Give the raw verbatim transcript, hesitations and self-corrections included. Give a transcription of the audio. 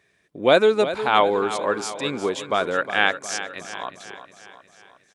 Whether the powers are distinguished by their acts and objects.